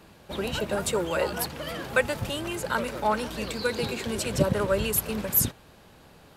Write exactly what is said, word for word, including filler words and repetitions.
করি সেটা হচ্ছে Wales. But the thing is আমি অনেক ইউটিউবার দেখে শুনেছি যাদের অয়েলি স্কিন বাট